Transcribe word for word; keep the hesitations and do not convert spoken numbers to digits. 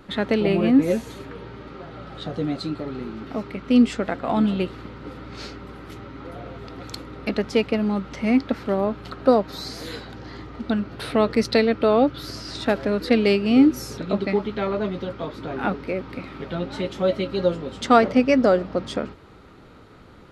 সাথে লেগিংস সাথে ম্যাচিং করা লেগিংস ওকে তিনশো টাকা অনলি এটা চেকের মধ্যে একটা ফ্রক টপস এখন ফ্রক স্টাইলের টপস সাথে হচ্ছে লেগিংস ওকে কোটিটা আলাদা ভিতরে টপ স্টাইল ওকে ওকে এটা হচ্ছে ছয় থেকে দশ বছর ছয় থেকে দশ বছর